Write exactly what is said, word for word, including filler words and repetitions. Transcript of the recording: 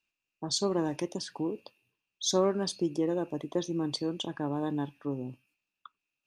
A sobre d'aquest escut s'obre una espitllera de petites dimensions acabada en arc rodó.